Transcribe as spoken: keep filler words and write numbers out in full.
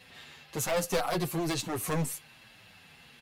Das heißt, der alte fünfundsechzig null fünf